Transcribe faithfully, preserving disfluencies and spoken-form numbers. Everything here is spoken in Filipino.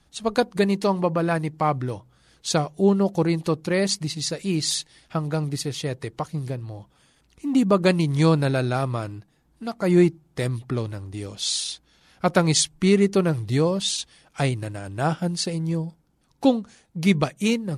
Sapagkat ganito ang babala ni Pablo sa First Corinto three, sixteen hanggang seventeen. Pakinggan mo. Hindi ba ganinyo nalalaman na kayo'y templo ng Diyos, at ang Espiritu ng Diyos ay nananahan sa inyo? Kung gibain ang